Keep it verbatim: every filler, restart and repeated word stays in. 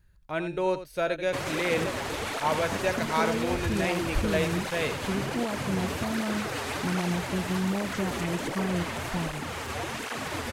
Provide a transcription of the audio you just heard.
अंडोत्सर्गक लेल आवश्यक हार्मोन नहि निकलैत छै। Tulikuwa tunasoma na mwanafunzi mmoja aitwaye Sara.